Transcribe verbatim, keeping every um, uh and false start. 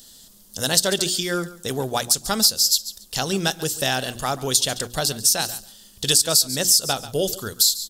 And then I started to hear they were white supremacists. Kelly met with Thad and Proud Boys chapter president Seth to discuss myths about both groups,